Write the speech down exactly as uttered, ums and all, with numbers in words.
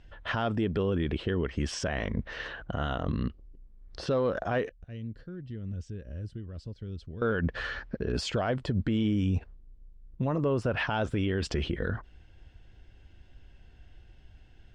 have the ability to hear what he's saying. Um, so I, I encourage you in this, as we wrestle through this word, strive to be one of those that has the ears to hear.